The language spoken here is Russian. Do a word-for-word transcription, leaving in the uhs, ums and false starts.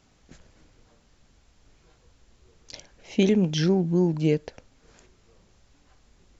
фильм жил был дед